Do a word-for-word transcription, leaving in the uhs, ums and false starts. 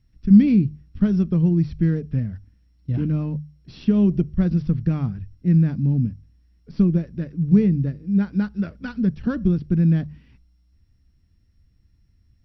to me, presence of the Holy Spirit there, yeah. you know, showed the presence of God in that moment. So that, that wind, that not, not, not in the turbulence, but in that